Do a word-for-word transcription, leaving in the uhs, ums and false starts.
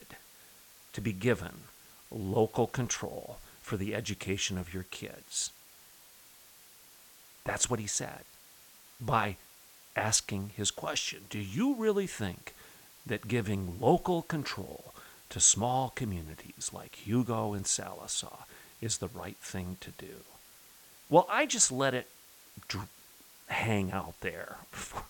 to be given local control for the education of your kids. That's what he said by asking his question. Do you really think that giving local control to small communities like Hugo and Sallisaw is the right thing to do? Well, I just let it dr- hang out there for,